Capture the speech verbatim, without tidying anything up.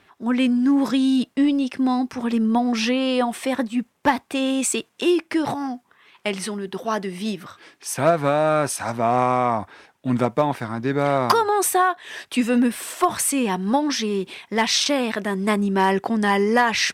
On les nourrit uniquement pour les manger, en faire du pâté, c'est écœurant. Elles ont le droit de vivre. Ça va, ça va. On ne va pas en faire un débat. Comment ça ? Tu veux me forcer à manger la chair d'un animal qu'on a lâchement